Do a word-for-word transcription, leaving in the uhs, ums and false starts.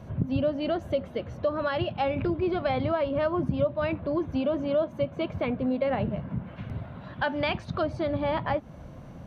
Zero zero six six. तो हमारी L two की जो वैल्यू आई है वो zero point two zero zero six six centimetre आई है। अब नेक्स्ट क्वेश्चन है